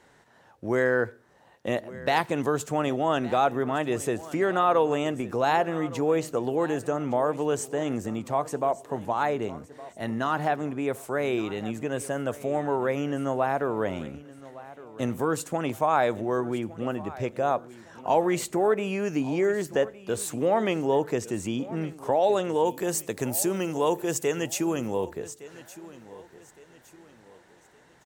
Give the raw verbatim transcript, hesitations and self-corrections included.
Where, Where back in verse twenty-one, God reminded us, says, "Fear not, O land, be glad and rejoice. The Lord has done marvelous things." And he talks about providing and not having to be afraid. And he's going to send the former rain and the latter rain. In verse twenty-five, where we wanted to pick up, "I'll restore to you the years that the swarming locust has eaten, crawling locust, the consuming locust, and the chewing locust."